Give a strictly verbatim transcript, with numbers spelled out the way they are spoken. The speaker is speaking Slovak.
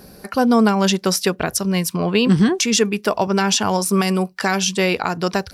základnou náležitosťou pracovnej zmluvy, uh-huh. čiže by to obnášalo zmenu každej a dodatkovej